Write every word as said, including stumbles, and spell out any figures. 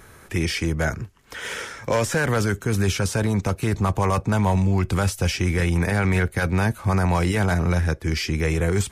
tésében. A szervezők közlése szerint a két nap alatt nem a múlt veszteségein elmélkednek, hanem a jelen lehetőségeire összpontosítanak.